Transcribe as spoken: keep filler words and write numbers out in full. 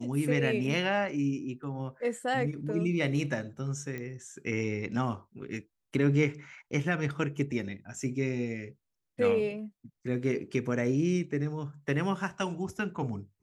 muy Sí, veraniega y, y como muy, muy exacto. livianita. Entonces, eh, no, eh, creo que es la mejor que tiene. Así que, no, Sí. creo que, que por ahí tenemos, tenemos hasta un gusto en común.